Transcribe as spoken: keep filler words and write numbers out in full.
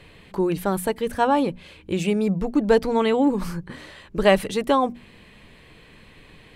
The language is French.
Il fait un sacré travail et je lui ai mis beaucoup de bâtons dans les roues. Bref, j'étais en